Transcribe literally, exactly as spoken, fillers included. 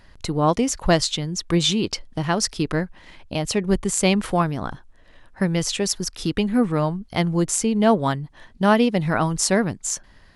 To all these questions, Brigitte, the housekeeper, answered with the same formula. Her mistress was keeping her room and would see no one, not even her own servants.